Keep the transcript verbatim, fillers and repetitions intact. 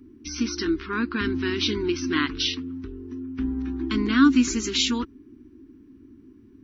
System program version mismatch. And now this is a short